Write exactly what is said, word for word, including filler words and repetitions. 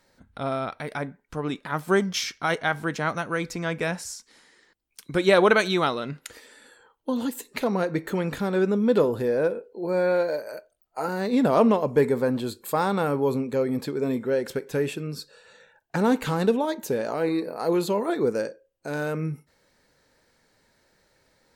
Uh, I, I'd probably average, I average out that rating, I guess. But yeah, what about you, Alan? Well, I think I might be coming kind of in the middle here, where I, you know, I'm not a big Avengers fan. I wasn't going into it with any great expectations, and I kind of liked it. I, I was all right with it. Um,